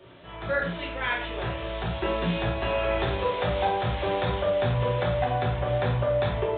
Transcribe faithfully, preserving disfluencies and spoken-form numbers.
Berkeley graduates.